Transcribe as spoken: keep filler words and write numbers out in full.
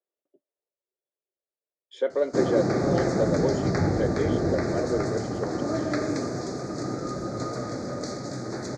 S'ha plantejat l'ús pedagògic d'aquest per part de diversos autors.